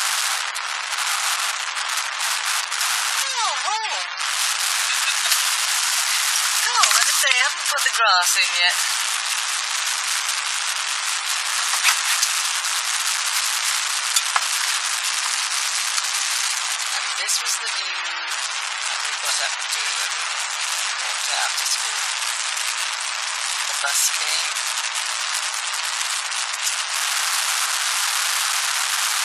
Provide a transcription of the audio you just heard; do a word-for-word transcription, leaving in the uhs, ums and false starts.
They haven't put the grass in yet. And this was the view that we got up to and walked out to school. And the bus came.